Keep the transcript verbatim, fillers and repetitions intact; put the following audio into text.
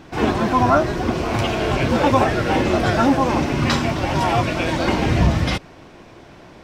Un poco más. Un poco más.